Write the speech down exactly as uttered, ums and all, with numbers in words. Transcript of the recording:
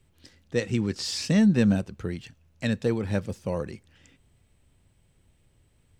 that he would send them out to preach, and that they would have authority.